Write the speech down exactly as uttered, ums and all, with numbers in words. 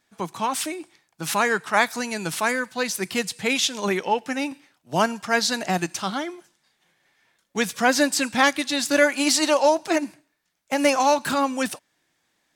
cup of coffee, the fire crackling in the fireplace, the kids patiently opening one present at a time with presents and packages that are easy to open. And they all come with